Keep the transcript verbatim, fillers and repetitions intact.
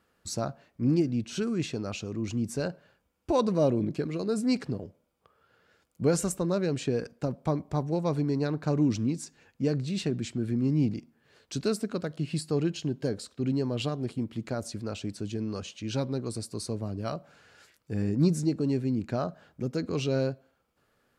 nie liczyły się nasze różnice pod warunkiem, że one znikną. Bo ja zastanawiam się, ta pa- Pawłowa wymienianka różnic, jak dzisiaj byśmy wymienili. Czy to jest tylko taki historyczny tekst, który nie ma żadnych implikacji w naszej codzienności, żadnego zastosowania, nic z niego nie wynika, dlatego że